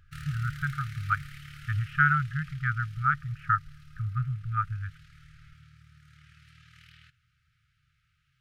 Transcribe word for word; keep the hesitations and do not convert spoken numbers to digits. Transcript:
in the center of the light, and his shadows drew together black and sharp to a little blot in it.